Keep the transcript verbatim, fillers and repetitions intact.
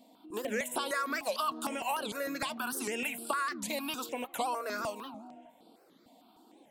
Nigga, next time y'all make an upcoming artist, nigga, I better see at least five, ten niggas from the club on that hoe, nigga.